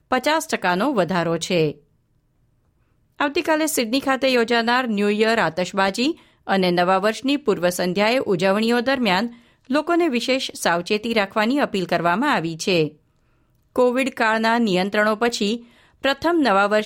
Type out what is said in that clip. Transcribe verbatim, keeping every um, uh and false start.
પચાસ ટકાનો વધારો છે. આવતીકાલે સિડની ખાતે યોજાનાર ન્યૂ યર આતશબાજી અને નવા વર્ષની પૂર્વ સંધ્યાએ ઉજવણીઓ દરમિયાન લોકોને વિશેષ સાવચેતી રાખવાની અપીલ કરવામાં આવી છે. કોવિડ કાળના નિયંત્રણો પછી પ્રથમ નવા વર્ષ